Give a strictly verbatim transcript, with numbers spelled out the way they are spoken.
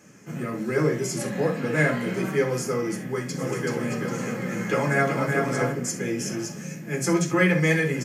you know, really this is important to them, that they feel as though there's way too much building, don't have enough open spaces. And so it's great amenities.